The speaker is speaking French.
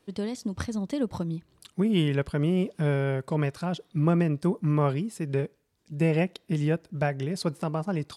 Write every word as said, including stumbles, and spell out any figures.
Je te laisse nous présenter le premier. Oui, le premier euh, court-métrage, Memento Mori, c'est de Derek Elliott Bagley. Soit dit en passant, les,